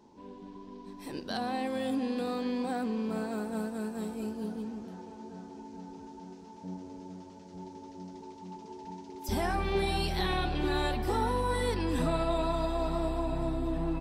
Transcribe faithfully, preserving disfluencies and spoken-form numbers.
And Byron on my mind. Tell me I'm not going home.